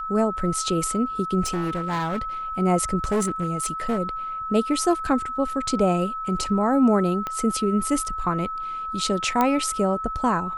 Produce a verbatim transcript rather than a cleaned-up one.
"Well, Prince Jason," he continued aloud, and as complacently as he could, "make yourself comfortable for today, and tomorrow morning, since you insist upon it, you shall try your skill at the plough."